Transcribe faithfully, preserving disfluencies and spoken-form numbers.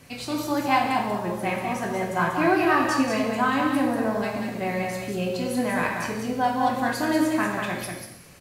Let's look at a couple of examples of enzymes. Here we have two enzymes, and we're going to look at various pHs and their activity level. The first one is chymotrypsin.